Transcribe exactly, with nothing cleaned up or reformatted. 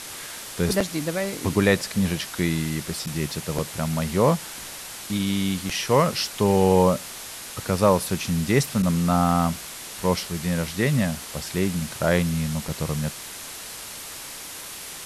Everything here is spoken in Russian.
То есть Подожди, давай... погулять с книжечкой и посидеть, это вот прям мое. И еще, что оказалось очень действенным на прошлый день рождения, последний, крайний, ну, который мне